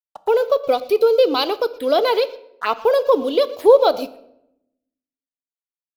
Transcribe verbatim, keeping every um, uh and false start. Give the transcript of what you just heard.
ଆପଣଙ୍କ ପ୍ରତିଦ୍ୱନ୍ଦ୍ୱୀମାନଙ୍କ ତୁଳନାରେ ଆପଣଙ୍କ ମୂଲ୍ୟ ଖୁବ୍ ଅଧିକ।